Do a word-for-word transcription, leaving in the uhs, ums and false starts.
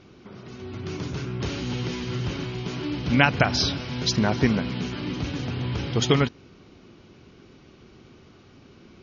Νάτας στην Αθήνα. Το Stoner